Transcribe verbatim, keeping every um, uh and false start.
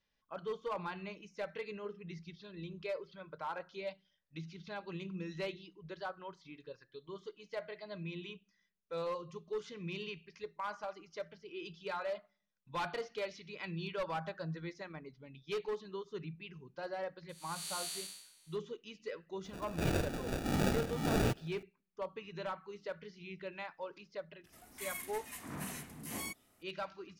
और दोस्तों हमारे ने इस चैप्टर के नोट्स भी डिस्क्रिप्शन लिंक है उसमें बता रखी है, डिस्क्रिप्शन आपको लिंक मिल जाएगी, उधर से आप नोट्स रीड कर सकते हो। दोस्तों इस चैप्टर के अंदर मेनली जो क्वेश्चन मेनली पिछले पांच साल से इस चैप्टर से एक ही आ रहा है, water scarcity and need of water conservation management. ये क्वेश्चन दोस्तों रिपीट होता जा रहा है पिछले पांच साल से। दोस्तों इस क्वेश्चन को मेन कर लो। दोस्तों एक ये टॉपिक इधर आपको इस चैप्टर से रीड करना है और इस चैप्टर से आपको एक आपको इस